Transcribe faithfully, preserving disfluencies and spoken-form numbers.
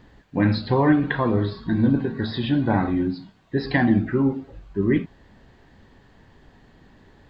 When storing colors in limited precision values, this can improve the